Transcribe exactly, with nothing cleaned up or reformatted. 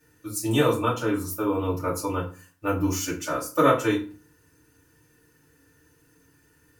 nie oznacza, że zostały one utracone na dłuższy czas. To raczej